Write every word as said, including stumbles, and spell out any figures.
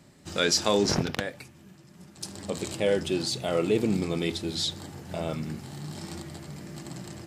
Those holes in the back of the carriages are eleven millimeters um,